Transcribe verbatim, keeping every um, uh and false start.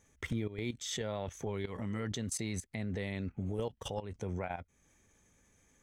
P O H uh, for your emergencies, and then we'll call it a wrap.